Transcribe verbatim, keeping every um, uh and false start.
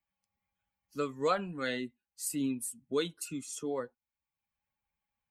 The runway seems way too short.